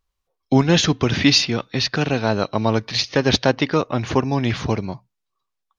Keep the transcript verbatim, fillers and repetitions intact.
Una superfície és carregada amb electricitat estàtica en forma uniforme.